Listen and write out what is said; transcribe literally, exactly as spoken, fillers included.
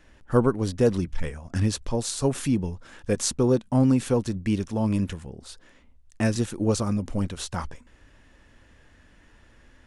Herbert was deadly pale, and his pulse so feeble that Spilett only felt it beat at long intervals, as if it was on the point of stopping.